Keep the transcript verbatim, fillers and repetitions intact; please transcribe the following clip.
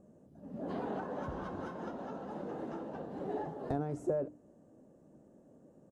And I said,